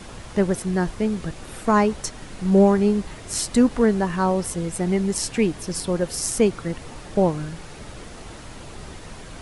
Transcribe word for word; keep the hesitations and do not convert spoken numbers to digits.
There was nothing but fright, mourning, stupor in the houses, and in the streets a sort of sacred horror.